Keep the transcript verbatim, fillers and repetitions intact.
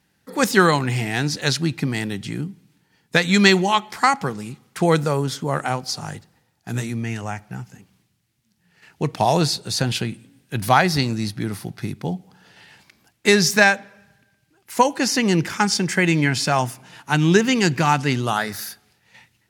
Work with your own hands as we commanded you, that you may walk properly toward those who are outside, and that you may lack nothing. What Paul is essentially advising these beautiful people is that focusing and concentrating yourself on living a godly life